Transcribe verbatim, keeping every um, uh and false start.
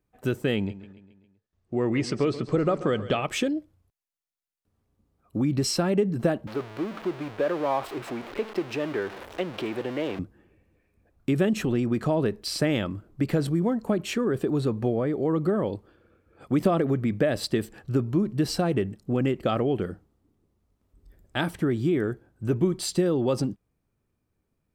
the thing. Were we supposed to put it up for adoption? We decided that the boot would be better off if we picked a gender and gave it a name. Eventually, we called it Sam because we weren't quite sure if it was a boy or a girl. We thought it would be best if the boot decided when it got older. After a year, the boot still wasn't